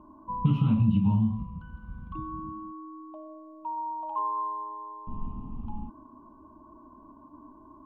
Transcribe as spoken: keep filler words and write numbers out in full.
要出来看极光。